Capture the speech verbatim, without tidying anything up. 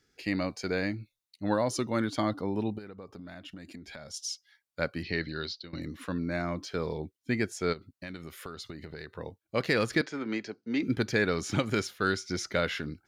came out today. And we're also going to talk a little bit about the matchmaking tests that Behavior is doing from now till, I think it's the end of the first week of April. Okay, let's get to the meat, meat and potatoes of this first discussion.